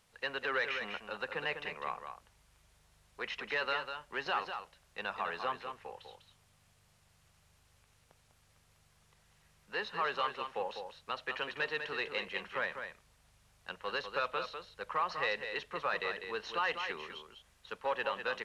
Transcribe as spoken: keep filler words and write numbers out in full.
in the direction of the connecting rod, which together result in a horizontal force. This horizontal force must be transmitted to the engine frame, and for this purpose, the crosshead is provided with slide shoes supported on vertical